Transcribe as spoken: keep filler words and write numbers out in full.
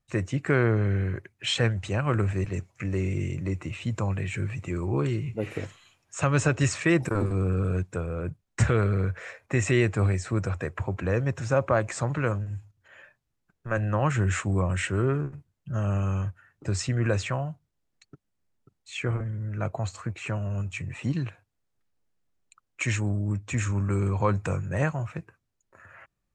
Je t'ai dit que j'aime bien relever les, les, les défis dans les jeux vidéo et D'accord. ça me satisfait de, de, de- d'essayer de résoudre des problèmes et tout ça. Par exemple, maintenant, je joue à un jeu euh, de simulation sur une- la construction d'une ville. Tu joues, tu joues le rôle d'un maire, en fait.